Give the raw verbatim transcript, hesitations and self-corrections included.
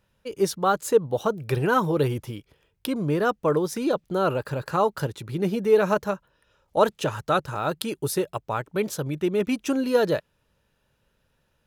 इस बात से बहुत घृणा हो रही थी कि मेरा पड़ोसी अपना रखरखाव खर्च भी नहीं दे रहा था और चाहता था कि उसे अपार्टमेंट समिति में भी चुन लिया जाए।